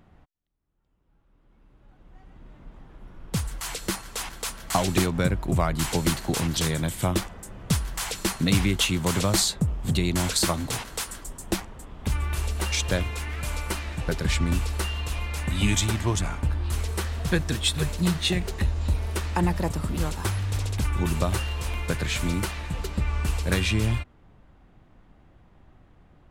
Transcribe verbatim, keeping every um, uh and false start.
Audioberg uvádí povídku Ondřeje Nefa Největší odvaz v dějinách svangu. Čte Petr Šmíd, Jiří Dvořák, Petr Čtvrtníček, Anna Kratochvílová. Hudba Petr Šmíd, režie